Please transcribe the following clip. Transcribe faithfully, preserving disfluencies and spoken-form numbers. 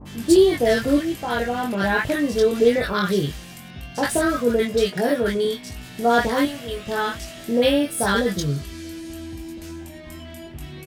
जीअं त गुड़ी पाड़वा मराठनि जो ॾिणु आहे। असां हुननि जे घर वञी वाधायूं ॾियूं था नए साल जूं।